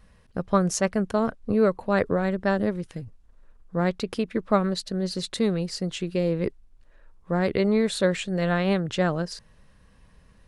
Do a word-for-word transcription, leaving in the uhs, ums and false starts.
Upon second thought, you are quite right about everything. Right to keep your promise to Missus Toomey since you gave it. Right in your assertion that I am jealous.